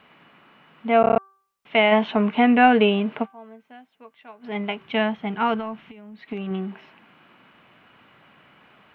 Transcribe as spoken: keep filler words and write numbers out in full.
There were fairs from Campbell Lane, performances, workshops and lectures, and outdoor film screenings.